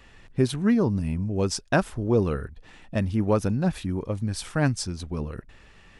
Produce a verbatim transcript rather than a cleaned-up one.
His real name was F. Willard, and he was a nephew of Miss Frances Willard.